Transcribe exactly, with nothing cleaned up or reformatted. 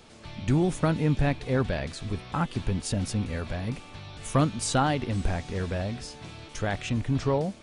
dual front impact airbags with occupant sensing airbag, front and side impact airbags, traction control,